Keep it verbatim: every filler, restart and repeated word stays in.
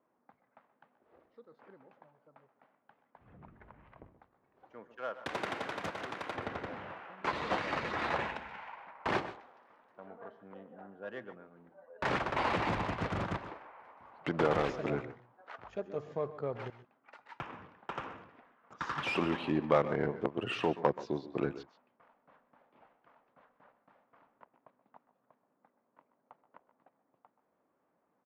Что-то стримов на выходных. Почему вчера? Там мы просто не, не зареганы. Пидорас, блядь. Shut the fuck up, блядь. Шлюхи ебаные, пришел подсус, блядь.